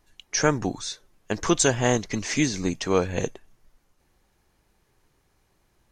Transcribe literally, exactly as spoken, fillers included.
trembles, and puts her hand confusedly to her head.